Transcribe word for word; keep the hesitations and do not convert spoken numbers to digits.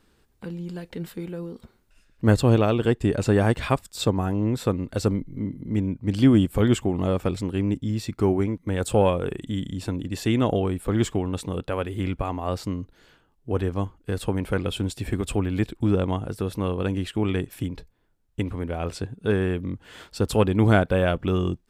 og lige lagt en føler ud. Men jeg tror heller aldrig rigtigt, altså jeg har ikke haft så mange sådan, altså min, mit liv i folkeskolen er i hvert fald sådan rimelig easy going, men jeg tror i, i, sådan, i de senere år i folkeskolen og sådan noget, der var det hele bare meget sådan whatever. Jeg tror mine forældre synes, de fik utrolig lidt ud af mig, altså det var sådan noget, hvordan gik skoledag? Fint, ind på mit værelse. Øhm, så jeg tror det er nu her, da jeg er blevet